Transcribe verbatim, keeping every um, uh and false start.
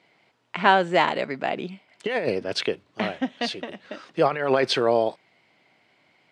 How's that, everybody? Yay, that's good. All right. See, the on-air lights are all